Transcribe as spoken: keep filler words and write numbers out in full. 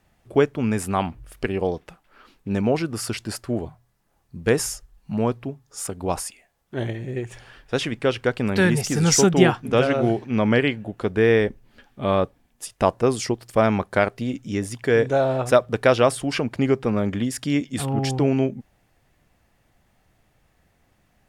което не знам в природата, не може да съществува без моето съгласие. Е, сега ще ви кажа как е на английски, защото даже да. го намерих го къде е а, цитата, защото това е Маккарти и езика е... Да. Сега, да кажа, аз слушам книгата на английски изключително...